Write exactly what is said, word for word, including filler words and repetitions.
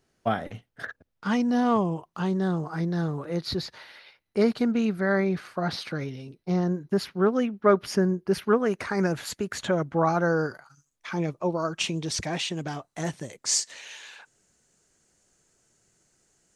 Why? I know, I know, I know. It's just it can be very frustrating. And this really ropes in, this really kind of speaks to a broader kind of overarching discussion about ethics.